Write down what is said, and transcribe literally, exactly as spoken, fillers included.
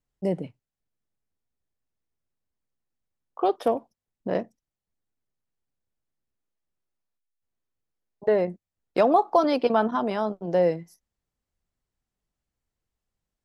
네네. 그렇죠. 네. 네. 영어권이기만 하면 네.